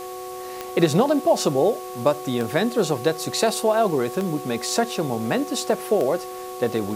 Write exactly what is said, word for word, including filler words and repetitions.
It is not impossible, but the inventors of that successful algorithm would make such a momentous step forward that they would